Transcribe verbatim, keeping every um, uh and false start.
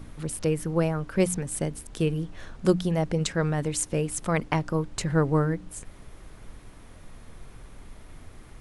never stays away on Christmas," said Kitty, looking up into her mother's face for an echo to her words.